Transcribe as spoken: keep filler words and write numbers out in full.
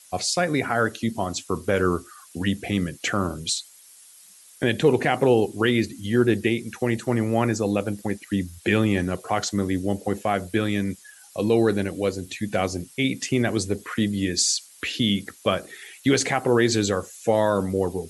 off slightly higher coupons for better repayment terms. And then total capital raised year to date in twenty twenty-one is eleven point three billion dollars, approximately one point five billion dollars lower than it was in two thousand eighteen. That was the previous peak, but U S capital raises are far more